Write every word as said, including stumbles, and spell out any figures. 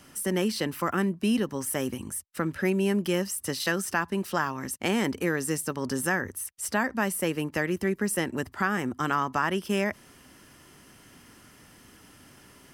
Destination for unbeatable savings. From premium gifts to show-stopping flowers and irresistible desserts. Start by saving thirty-three percent with Prime on all body care.